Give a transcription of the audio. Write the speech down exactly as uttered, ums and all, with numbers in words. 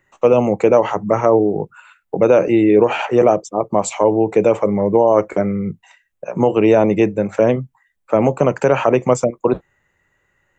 قدم وكده وحبها و... وبدأ يروح يلعب ساعات مع أصحابه وكده، فالموضوع كان مغري يعني جدا، فاهم؟ فممكن أقترح عليك مثلا كرة